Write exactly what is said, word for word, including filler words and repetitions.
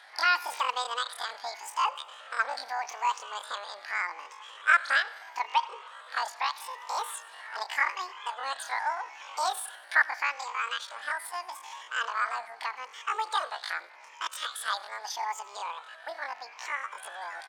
Gareth is going to be the next M P for Stoke, and I'm looking forward to working with him in Parliament. Our plan for Britain post-Brexit is an economy that works for all, is proper funding of our National Health Service and of our local government, and we don't become a tax haven on the shores of Europe. We want to be part of the world.